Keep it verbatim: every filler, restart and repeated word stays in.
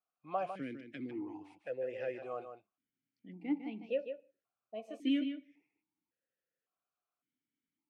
my friend Emily Rolfe. Emily, how you doing? I'm good, thank you. Nice to see you.